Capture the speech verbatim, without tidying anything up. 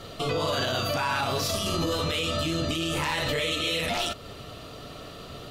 What a foul, she will make you dehydrated.